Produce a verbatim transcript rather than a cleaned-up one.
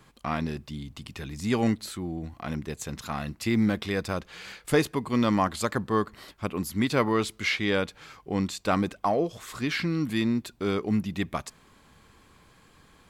eine die Digitalisierung zu einem der zentralen Themen erklärt hat. Facebook-Gründer Mark Zuckerberg hat uns Metaverse beschert und damit auch frischen Wind äh, um die Debatte.